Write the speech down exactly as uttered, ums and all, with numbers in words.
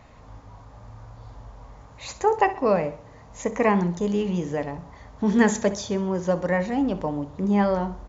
что такое с экраном телевизора у нас почему изображение помутнело